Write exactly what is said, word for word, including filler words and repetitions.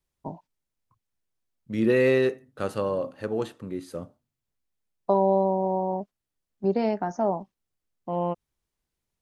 어, 미래에 가서 해보고 싶은 게 있어. 어, 미래에 가서, 어,